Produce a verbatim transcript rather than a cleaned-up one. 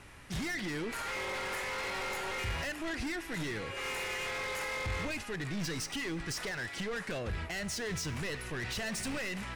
hear you, and we're here for you. Wait for the D J's cue to scan our Q R code, answer and submit for a chance to win